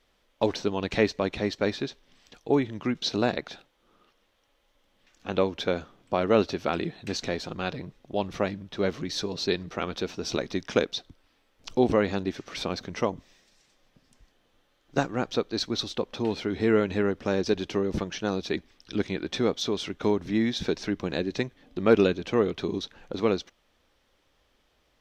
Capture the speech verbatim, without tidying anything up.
alter them on a case-by-case basis, or you can group select and alter by a relative value. In this case I'm adding one frame to every source in parameter for the selected clips. All very handy for precise control. That wraps up this whistle-stop tour through Hero and Hero Player's editorial functionality, looking at the two-up source record views for three-point editing, the modal editorial tools, as well as